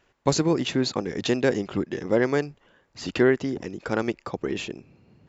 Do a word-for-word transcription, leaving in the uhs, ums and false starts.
possible issues on the agenda include the environment security and economic cooperation